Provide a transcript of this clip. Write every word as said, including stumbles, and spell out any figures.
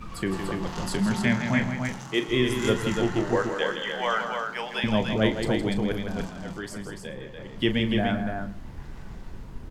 to from a consumer standpoint. It is the people who work there. You are building the right to win with them every single day, giving them